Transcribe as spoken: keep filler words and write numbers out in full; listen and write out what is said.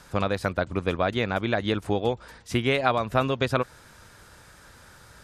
zona de Santa Cruz del Valle, en Ávila, y el fuego sigue avanzando pese a los